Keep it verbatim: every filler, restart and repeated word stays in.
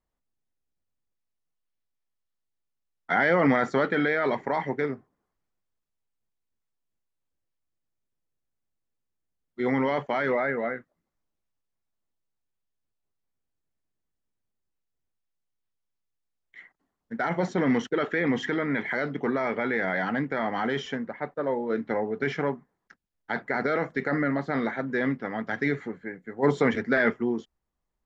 ايوه، المناسبات اللي هي الافراح وكده. يوم الوقفه، ايوه ايوه ايوه. انت عارف اصلا المشكله فين؟ المشكله ان الحاجات دي كلها غاليه. يعني انت معلش، انت حتى لو انت لو بتشرب هت- هتعرف تكمل مثلا لحد امتى؟ ما انت هتيجي في, في, في فرصه مش هتلاقي فلوس.